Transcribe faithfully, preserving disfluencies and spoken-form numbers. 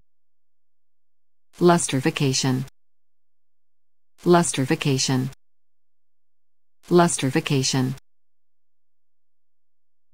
Lustrification. Lustrification. Lustrification.